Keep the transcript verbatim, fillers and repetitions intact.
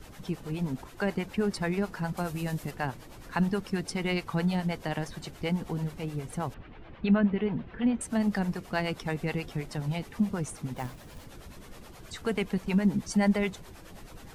기구인 국가대표 전력강화위원회가 감독 교체를 건의함에 따라 소집된 오늘 회의에서 임원들은 클린스만 감독과의 결별을 결정해 통보했습니다. 축구대표팀은 지난달